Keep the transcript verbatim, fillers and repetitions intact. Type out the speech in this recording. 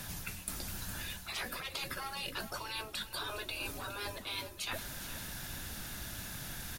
The critically acclaimed comedy Women in Check.